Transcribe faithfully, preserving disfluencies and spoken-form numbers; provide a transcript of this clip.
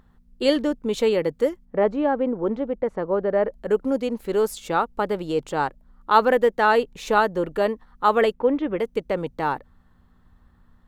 இல்துத்மிஷை அடுத்து, ரஜியாவின் ஒன்றுவிட்ட சகோதரர் ருக்னுதீன் ஃபிரோஸ் ஷா பதவியேற்றார், அவரது தாய் ஷா துர்கன் அவளைக் கொன்றுவிடத் திட்டமிட்டார்.